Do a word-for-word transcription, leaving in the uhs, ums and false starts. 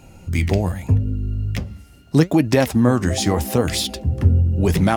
be boring. Liquid Death murders your thirst with Mountain